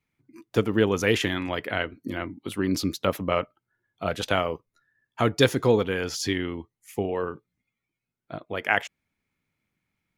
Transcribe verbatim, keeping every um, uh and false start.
to the realization, like I, you know, was reading some stuff about uh, just how how difficult it is to for uh, like actually